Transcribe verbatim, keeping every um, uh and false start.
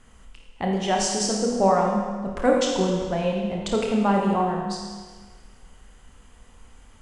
And the justice of the quorum approached Gwynplaine and took him by the arms.